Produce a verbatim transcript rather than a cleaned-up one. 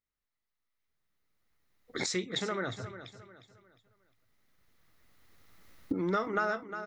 Sí, es una amenaza. No, nada, nada.